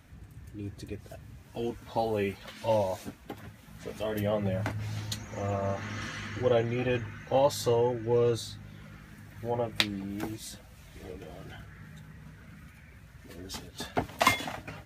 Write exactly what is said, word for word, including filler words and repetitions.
Need to get that old pulley off, so it's already on there. Uh, what I needed also was one of these. Hold on. Where is it?